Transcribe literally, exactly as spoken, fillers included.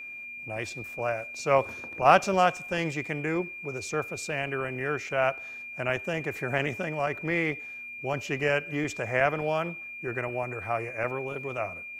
nice and flat. So lots and lots of things you can do with a surface sander in your shop. And I think if you're anything like me, once you get used to having one, you're going to wonder how you ever lived without it.